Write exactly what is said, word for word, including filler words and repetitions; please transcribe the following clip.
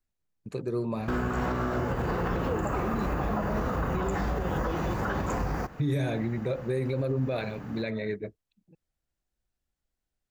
untuk di rumah. Itu pakai ini apa namanya itu yel-yel itu yang bayi-bayi kecil itu. Iya, gini dok, lumba-lumba bilangnya gitu.